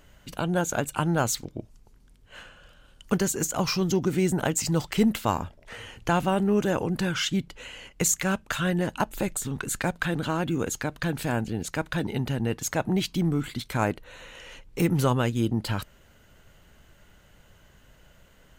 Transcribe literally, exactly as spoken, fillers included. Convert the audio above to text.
Nicht anders als anderswo. Und das ist auch schon so gewesen, als ich noch Kind war. Da war nur der Unterschied, es gab keine Abwechslung, es gab kein Radio, es gab kein Fernsehen, es gab kein Internet, es gab nicht die Möglichkeit, im Sommer jeden Tag